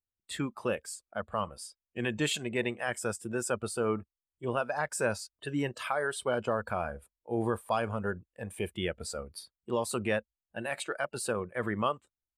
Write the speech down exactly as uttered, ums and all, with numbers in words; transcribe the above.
two clicks, I promise. In addition to getting access to this episode, you'll have access to the entire Swag archive, over five hundred fifty episodes. You'll also get an extra episode every month,